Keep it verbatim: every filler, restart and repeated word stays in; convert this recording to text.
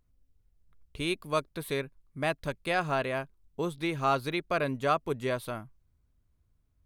ਠੀਕ ਵਕਤ ਸਿਰ ਮੈਂ ਥੱਕਿਆ-ਹਾਰਿਆ ਉਸ ਦੀ ਹਾਜ਼ਰੀ ਭਰਨ ਜਾ ਪੁੱਜਿਆ ਸਾਂ.